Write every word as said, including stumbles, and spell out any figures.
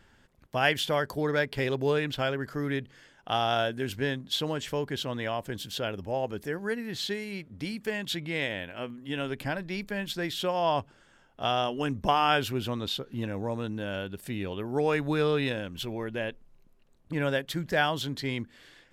Five-star quarterback Caleb Williams, highly recruited. Uh, there's been so much focus on the offensive side of the ball, but they're ready to see defense again. Uh, you know, the kind of defense they saw uh, when Boz was on the, you know, roaming uh, the field, or Roy Williams, or that, you know, that two thousand team.